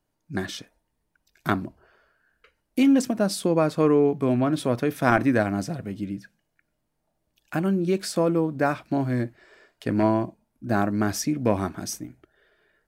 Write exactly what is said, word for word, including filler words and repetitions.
نشه. اما این قسمت از صحبت‌ها رو به عنوان صحبت‌های فردی در نظر بگیرید. الان یک سال و ده ماهه که ما در مسیر با هم هستیم